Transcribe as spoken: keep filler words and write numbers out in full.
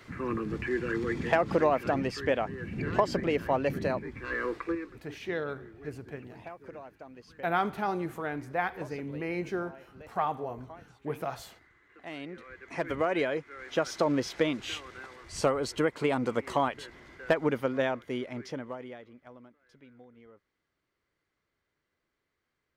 On the two-day weekend. How could I have done this better? Possibly if I left out to share his opinion. How could I have done this better? And I'm telling you, friends, that is a major problem with us. And had the radio just on this bench, so it was directly under the kite. That would have allowed the antenna radiating element to be more near a